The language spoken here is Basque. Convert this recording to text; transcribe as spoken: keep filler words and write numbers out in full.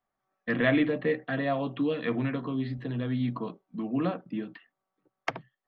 Errealitate areagotua eguneroko bizitzan erabiliko dugula diote.